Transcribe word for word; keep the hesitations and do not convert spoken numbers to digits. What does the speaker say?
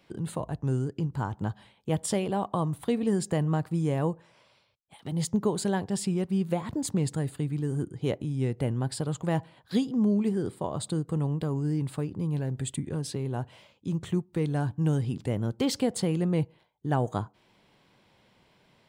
for at møde en partner. Jeg taler om Frivillighedsdanmark. Vi er jo, jeg vil næsten gå så langt at sige, at vi er verdensmestre i frivillighed her i Danmark, så der skulle være rig mulighed for at støde på nogen derude i en forening eller en bestyrelse eller i en klub eller noget helt andet. Det skal jeg tale med Laura.